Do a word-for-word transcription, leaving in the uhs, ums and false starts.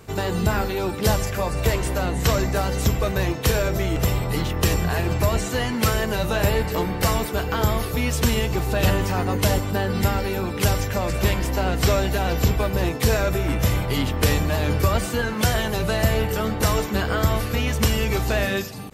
Batman, Mario, Glatzkopf, Gangster, Soldat, Superman, Kirby. Ich bin ein Boss in meiner Welt und baus mir auf, wie's mir gefällt. Tara, Batman, Mario, Glatzkopf, Gangster, Soldat, Superman, Kirby. Ich bin ein Boss in meiner Welt und baus mir auf, wie's mir gefällt.